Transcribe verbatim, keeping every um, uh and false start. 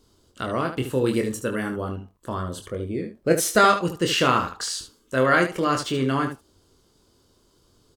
All right, before we get into the round one finals preview. Let's start with the Sharks. They were eighth last year, ninth